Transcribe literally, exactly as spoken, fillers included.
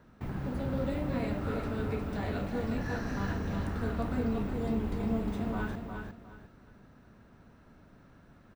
จะรู้ได้ไงอ่ะคือเธอติดใจแล้วเธอไม่กลับมาเธอก็ไปมีเพื่อนอยู่ที่นู่นใช่ไหม